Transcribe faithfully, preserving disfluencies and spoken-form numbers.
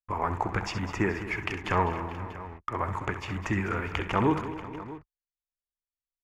pour avoir une compatibilité avec quelqu'un, euh, avoir une compatibilité avec quelqu'un d'autre.